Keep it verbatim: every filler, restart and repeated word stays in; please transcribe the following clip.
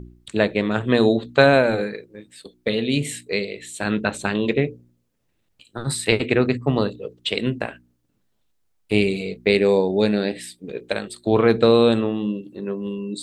La que más me gusta de, de sus pelis es Santa Sangre. No sé, creo que es como del ochenta. Eh, pero bueno, es, transcurre todo en un, en un